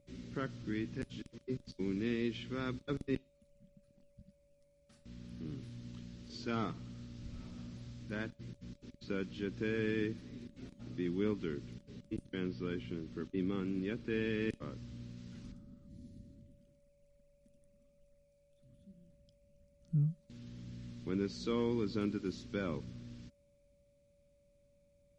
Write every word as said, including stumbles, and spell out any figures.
prakrita guneshva bhavati. Sa, that, sajjate, bewildered. Translation for bimanyate. When the soul is under the spell,